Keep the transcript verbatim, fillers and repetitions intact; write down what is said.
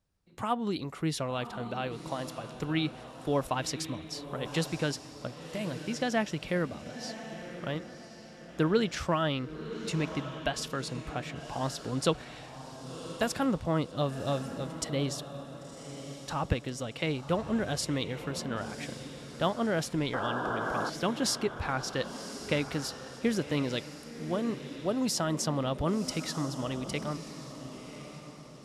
probably increase our lifetime value with clients by three, four, five, six months, right? Just because, like, dang, like these guys actually care about us, right? They're really trying to make the best first impression possible. And so that's kind of the point of, of, of today's topic is like, hey, don't underestimate your first interaction. Don't underestimate your onboarding process. Don't just skip past it, okay? Because here's the thing is like, when when we sign someone up, when we take someone's money, we take on